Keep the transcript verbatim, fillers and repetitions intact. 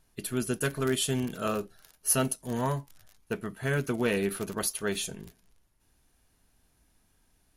It was the Declaration of Saint-Ouen that prepared the way for the Restoration.